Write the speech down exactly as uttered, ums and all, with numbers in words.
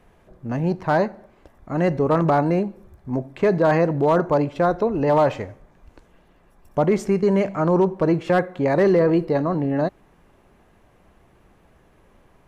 नहीं थाय अने धोरण बार नी मुख्य जाहेर बोर्ड परीक्षा तो लेवाशे। परिस्थिति ने अनुरूप परीक्षा क्यारे लेवी तेनो निर्णय